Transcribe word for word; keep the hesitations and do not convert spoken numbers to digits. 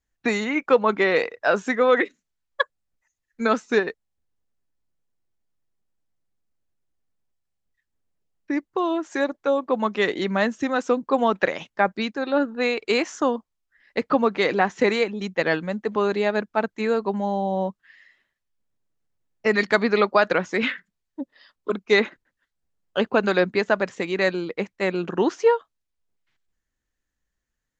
Sí, como que, así como que, no sé, tipo, ¿cierto? Como que, y más encima son como tres capítulos de eso. Es como que la serie literalmente podría haber partido como en el capítulo cuatro así, porque es cuando lo empieza a perseguir el, este, el Rucio,